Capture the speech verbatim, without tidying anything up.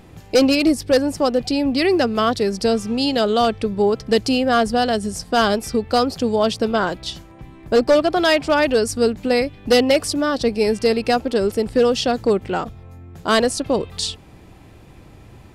Indeed, his presence for the team during the matches does mean a lot to both the team as well as his fans who comes to watch the match. Well, Kolkata Knight Riders will play their next match against Delhi Capitals in Firozshah Kotla. I N S Report.